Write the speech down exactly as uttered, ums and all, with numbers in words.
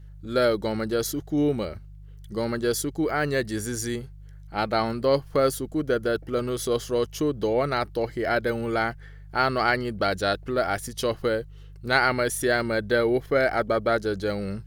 Le gɔmedzesukuwo me, gɔmedzesuku anye dzizizi, aɖaŋudɔ ƒe sukudede kple nusɔsrɔ̃ tso dɔwɔna tɔxɛ aɖe ŋu la anɔ anyi gbadza kple asitsɔƒe na ame sia ame ɖe woƒe agbagba dzedze ŋu.